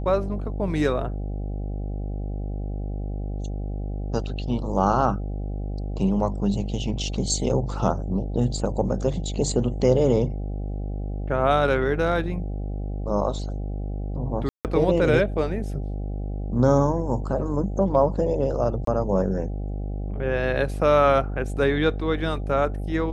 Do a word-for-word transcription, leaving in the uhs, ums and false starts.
quase nunca comia lá. Tanto que lá tem uma coisa que a gente esqueceu, cara. Meu Deus do céu, como é que a gente esqueceu do tererê? Cara, é verdade, hein? Nossa, Tu nossa, já tomou tererê. tereré falando isso? Não, eu quero muito tomar o tererê lá do Paraguai, velho. É, essa, essa daí eu já tô adiantado que eu